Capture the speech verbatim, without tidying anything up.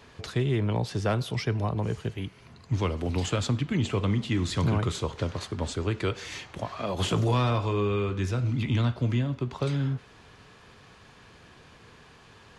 Et maintenant, ces ânes sont chez moi, dans mes prairies. Voilà, bon, donc c'est un petit peu une histoire d'amitié aussi, en quelque ouais. sorte, hein, parce que bon, c'est vrai que pour euh, recevoir euh, des ânes, il y en a combien à peu près ?